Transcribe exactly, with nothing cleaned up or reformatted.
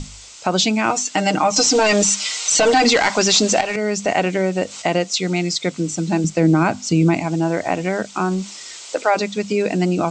publishing house. And then also sometimes, sometimes your acquisitions editor is the editor that edits your manuscript, and sometimes they're not. So you might have another editor on the project with you. And then you also